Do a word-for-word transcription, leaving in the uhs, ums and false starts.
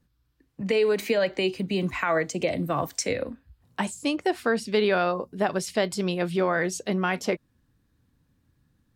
they would feel like they could be empowered to get involved too. I think the first video that was fed to me of yours in my TikTok